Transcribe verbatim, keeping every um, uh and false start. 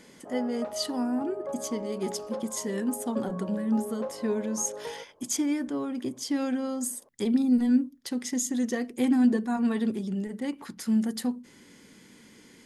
Evet, şu an içeriye geçmek için son adımlarımızı atıyoruz. İçeriye doğru geçiyoruz. Eminim çok şaşıracak. En önde ben varım. Elimde de kutumda çok